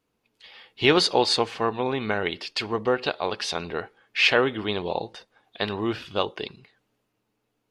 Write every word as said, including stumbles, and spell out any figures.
He was also formerly married to Roberta Alexander, Sheri Greenawalt, and Ruth Welting.